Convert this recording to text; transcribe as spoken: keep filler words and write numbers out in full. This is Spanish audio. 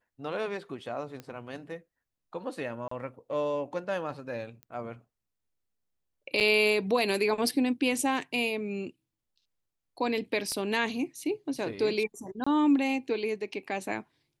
No lo había escuchado, sinceramente. ¿Cómo se llama? O, recu- o cuéntame más de él. A ver. Eh, bueno, digamos que uno empieza em, con el personaje, ¿sí? O sea, tú Sí, eliges el nombre, tú eliges de qué casa